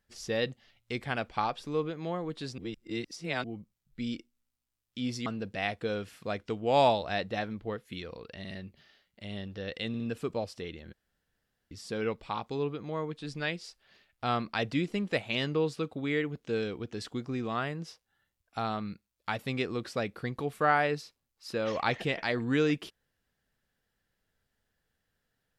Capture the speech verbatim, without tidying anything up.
said, it kind of pops a little bit more, which is it will be easy on the back of like the wall at Davenport Field and and uh, in the football stadium. So it'll pop a little bit more, which is nice. Um, I do think the handles look weird with the with the squiggly lines. Um, I think it looks like crinkle fries. So I can't. I really can't.